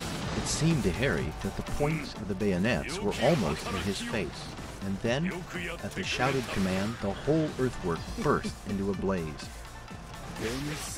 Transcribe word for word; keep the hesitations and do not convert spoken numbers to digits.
It seemed to Harry that the points of the bayonets were almost in his face, and then, at the shouted command, the whole earthwork burst into a blaze.